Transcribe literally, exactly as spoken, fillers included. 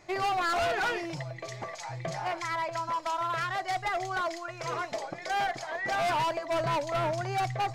Iku mau iki. Eh marai ono ndoro are depe hula-huli. Eh hari bola hula-huli apa